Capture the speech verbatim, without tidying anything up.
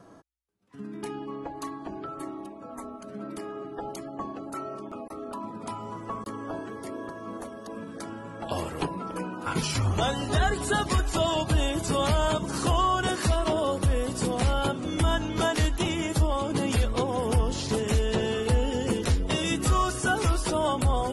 من در تب و تاب تو هم خون خراب تو هم من من دیوانه عاشق ای تو سر و سامان